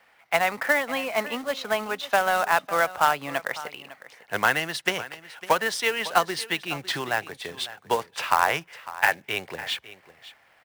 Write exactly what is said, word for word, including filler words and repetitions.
And I'm currently an English language fellow at Burapha University. And my name is Vic. For this series, I'll be speaking two languages, both Thai and English.